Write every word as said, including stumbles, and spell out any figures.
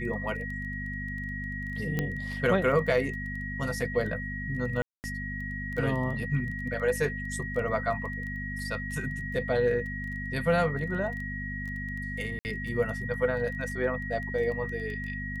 Vigo muere. Sí. Eh, pero bueno, creo que hay una secuela. No, no lo he visto. Pero no. yo, me parece súper bacán porque, o sea, te, te pare... si no fuera una película, eh, y bueno, si no fuera, no estuviéramos en la época, digamos, de